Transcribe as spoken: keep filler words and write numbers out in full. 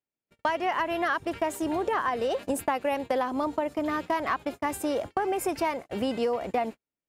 Pada arena aplikasi mudah alih, Instagram telah memperkenalkan aplikasi permesejan video dan